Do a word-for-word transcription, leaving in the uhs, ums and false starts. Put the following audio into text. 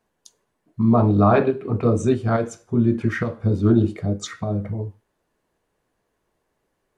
Man leidet unter sicherheitspolitischer Persönlichkeitsspaltung.